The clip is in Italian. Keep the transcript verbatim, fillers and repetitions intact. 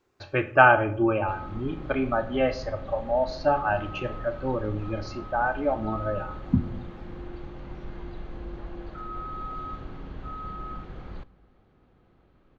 aspettare due anni prima di essere promossa a ricercatore universitario a Montréal.